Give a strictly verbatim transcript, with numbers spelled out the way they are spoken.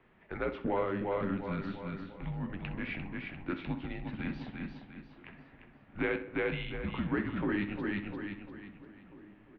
And that's why there's this, this Blue Ribbon Commission that's looking into this, this, this that, that the regulatory agency